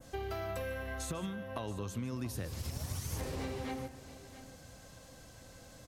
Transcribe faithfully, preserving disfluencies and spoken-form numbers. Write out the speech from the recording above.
Som al dos mil disset.